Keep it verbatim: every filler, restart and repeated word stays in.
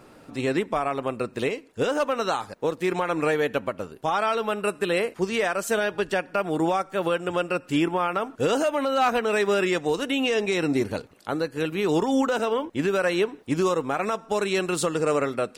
தேதி பாராளுமன்றத்திலே ஏகமனதாக ஒரு தீர்மானம் நிறைவேற்றப்பட்டது. பாராளுமன்றத்திலே புதிய அரசியலமைப்பு சட்டம் உருவாக்க வேண்டும் என்ற தீர்மானம் ஏகமனதாக நிறைவேறிய போது நீங்க எங்கே இருந்தீர்கள்? அந்த கேள்வி ஒரு ஊடகமும் இதுவரையும் இது ஒரு மரணப்பொறி என்று சொல்லுகிறவர்களிடத்தில்